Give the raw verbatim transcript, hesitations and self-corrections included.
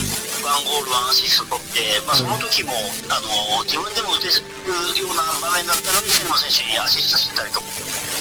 ワンゴールワンアシスト取って、まあ、その時もあの自分でも打てるような場面だったのに瀬沼選手にアシストしたりとか